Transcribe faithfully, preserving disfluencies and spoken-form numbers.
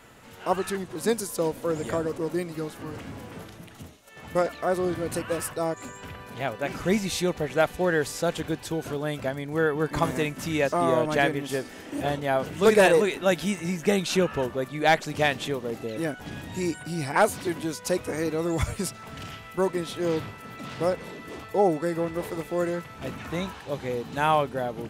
opportunity presents itself for the yeah. cargo throw, then he goes for it. But Aizel is going to take that stock. Yeah, with that crazy shield pressure, that forward air is such a good tool for Link. I mean, we're we're commentating T at the oh uh, championship, goodness. and yeah, look, look at, at it. Look, like he, he's getting shield poke. Like you actually can't shield right there. Yeah, he he has to just take the hit, otherwise, broken shield. But oh, okay, going to go for the forward air. I think okay, now a grab will